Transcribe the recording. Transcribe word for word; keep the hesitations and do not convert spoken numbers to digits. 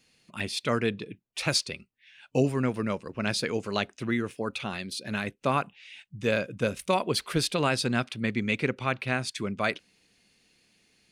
I started testing over and over and over. When I say over, like three or four times. And I thought the the thought was crystallized enough to maybe make it a podcast, to invite